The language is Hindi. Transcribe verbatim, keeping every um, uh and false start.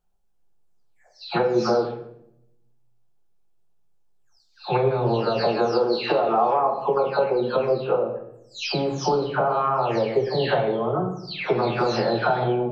हो रहा था अगर इसके अलावा आपको मतलब एकदम एक पीसफुल सा वैकेशन चाहिए हो ना, तो मतलब ऐसा नहीं